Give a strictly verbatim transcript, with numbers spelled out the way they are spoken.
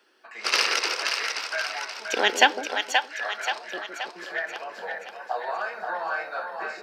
Do you want some? Do you want some? Do you want some? Do you want some?